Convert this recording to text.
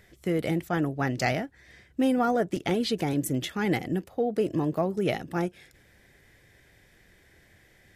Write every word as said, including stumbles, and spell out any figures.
third and final one-dayer. Meanwhile, at the Asia Games in China, Nepal beat Mongolia by